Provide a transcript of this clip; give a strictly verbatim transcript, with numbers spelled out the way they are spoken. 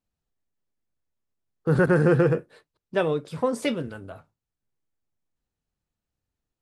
じゃあもう基本セブンなんだ。